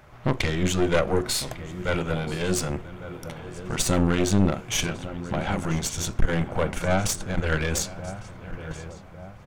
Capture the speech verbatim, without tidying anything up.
Okay, usually that works better than it is, and for some reason, uh, should, my hovering's disappearing quite fast, and there it is.